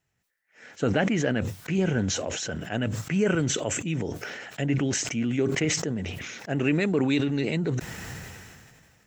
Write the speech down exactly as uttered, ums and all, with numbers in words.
So that is an appearance of sin, an appearance of evil, and it will steal your testimony. And remember, we're in the end of the